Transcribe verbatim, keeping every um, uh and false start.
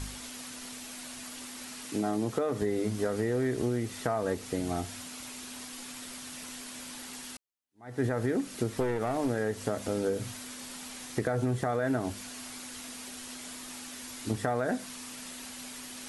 Não, nunca vi. Já vi os chalé que tem lá. Mas tu já viu? Tu foi lá onde é? Ficaste num chalé não? No chalé?